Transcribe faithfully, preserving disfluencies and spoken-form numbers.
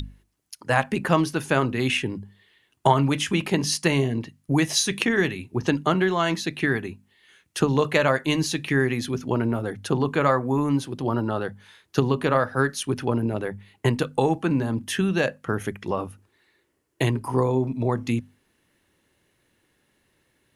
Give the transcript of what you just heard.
that becomes the foundation on which we can stand with security, with an underlying security, to look at our insecurities with one another, to look at our wounds with one another, to look at our hurts with one another, and to open them to that perfect love and grow more deep.